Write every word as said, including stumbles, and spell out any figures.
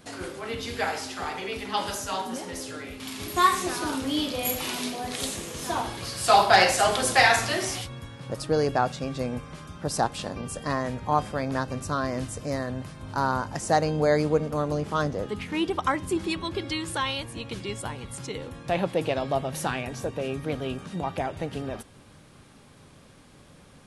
Good. What did you guys try? Maybe you can help us solve this mystery. The fastest one we did was salt. Salt by itself was fastest? It's really about changing perceptions and offering math and science in uh, a setting where you wouldn't normally find it. The creative, artsy people can do science, you can do science too. I hope they get a love of science, that they really walk out thinking that